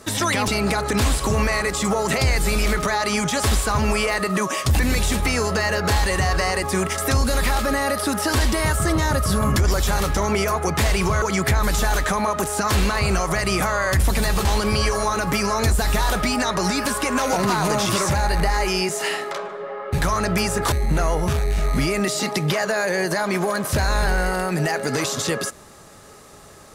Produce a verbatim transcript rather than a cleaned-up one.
Ain't got the new school mad at you old heads. Ain't even proud of you just for something we had to do. If it makes you feel better about it, have attitude. Still gonna cop an attitude till the day I sing out of tune. Good luck trying to throw me off with petty word, or you comment try to come up with something I ain't already heard. Fucking ever calling me or wanna be long as I gotta be. Now believers get no apologies. For the ride or dies, gonna be so no. We in this shit together. Tell me one time, and that relationship is